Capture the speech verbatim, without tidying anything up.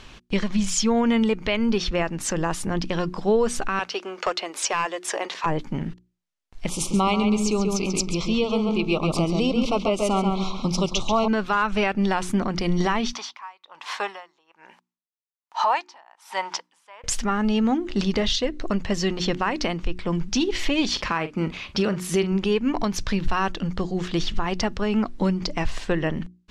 ihre Visionen lebendig werden zu lassen und ihre großartigen Potenziale zu entfalten. Es ist meine Mission zu inspirieren, wie wir unser Leben verbessern, unsere Träume wahr werden lassen und in Leichtigkeit und Fülle leben. Heute sind Selbstwahrnehmung, Leadership und persönliche Weiterentwicklung die Fähigkeiten, die uns Sinn geben, uns privat und beruflich weiterbringen und erfüllen.